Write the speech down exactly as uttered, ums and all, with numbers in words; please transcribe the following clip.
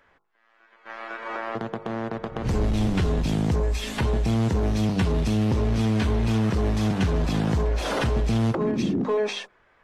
Push, push.